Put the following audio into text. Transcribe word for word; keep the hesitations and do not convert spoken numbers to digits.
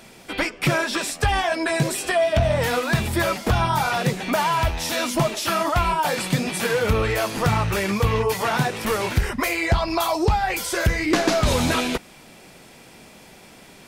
Because you're standing still. If your body matches what your eyes can do, you'll probably move right through me on my way to you. Not